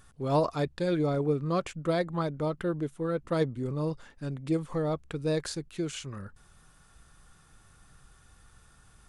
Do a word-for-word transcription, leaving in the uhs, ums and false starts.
Well, I tell you, I will not drag my daughter before a tribunal and give her up to the executioner.